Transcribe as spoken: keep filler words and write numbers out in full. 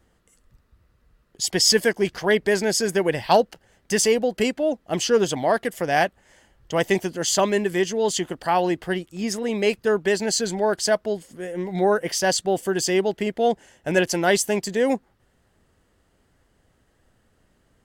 specifically create businesses that would help disabled people. I'm sure there's a market for that. Do I think that there's some individuals who could probably pretty easily make their businesses more acceptable, more accessible for disabled people, and that it's a nice thing to do?